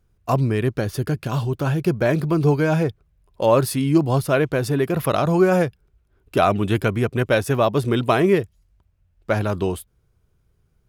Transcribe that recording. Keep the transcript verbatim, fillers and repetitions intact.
اب میرے پیسے کا کیا ہوتا ہے کہ بینک بند ہو گیا ہے اور سی ای او بہت سارے پیسے لے کر فرار ہو گیا ہے؟ کیا مجھے کبھی اپنے پیسے واپس مل پائیں گے؟ (پہلا دوست)